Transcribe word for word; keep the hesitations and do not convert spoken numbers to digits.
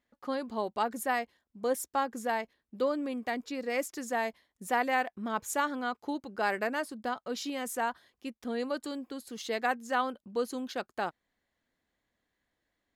खंय भोंवपाक जाय, बसपाक जाय, दोन मिनटांची रेस्ट जाय जाल्यार म्हापसा हांगा खूब गार्डनां सुद्दां अशीं आसा की थंय वचून तूं सुशेगाद जावन बसूंक शकता.